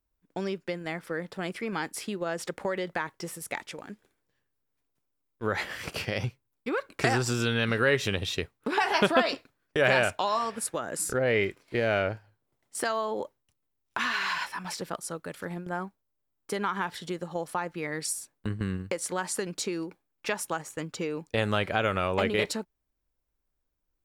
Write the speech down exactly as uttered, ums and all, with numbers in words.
only been there for twenty-three months, he was deported back to Saskatchewan. Right. Okay. Because uh, this is an immigration issue. That's right. yeah. That's yeah. all this was. Right. Yeah. So ah, that must have felt so good for him, though. Did not have to do the whole five years. Mm-hmm. It's less than two, just less than two. And like, I don't know, like, it, to...